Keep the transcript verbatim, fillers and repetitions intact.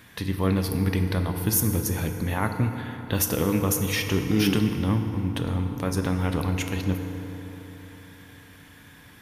Die, die wollen das unbedingt dann auch wissen, weil sie halt merken, dass da irgendwas nicht sti- mhm. stimmt, ne? Und ähm, weil sie dann halt auch entsprechende